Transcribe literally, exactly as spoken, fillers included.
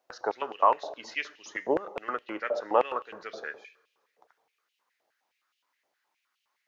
tasques laborals i, si és possible, en una activitat semblant a la que exerceix.